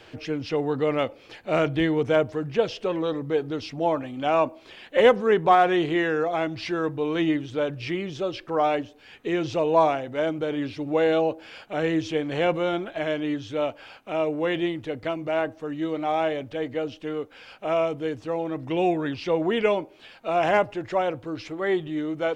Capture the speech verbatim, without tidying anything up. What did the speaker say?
And so we're going to uh, deal with that for just a little bit this morning. Now, everybody here, I'm sure, believes that Jesus Christ is alive and that He's well. Uh, he's in heaven and He's uh, uh, waiting to come back for you and I and take us to uh, the throne of glory. So we don't uh, have to try to persuade you that